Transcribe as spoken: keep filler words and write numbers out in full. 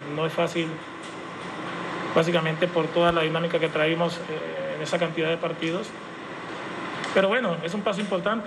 No es fácil, básicamente por toda la dinámica que traímos eh, en esa cantidad de partidos. Pero bueno, es un paso importante.